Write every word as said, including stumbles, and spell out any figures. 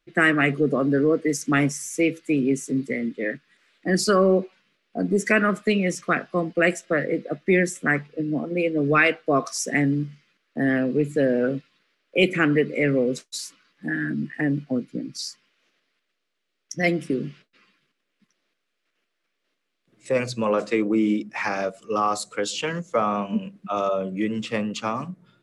time I go on the road is my safety is in danger. And so uh, this kind of thing is quite complex, but it appears like in, only in a white box and uh, with uh, eight hundred arrows um, and audience. Thank you. Thanks, Malati. We have last question from uh, Yun Chen Chang.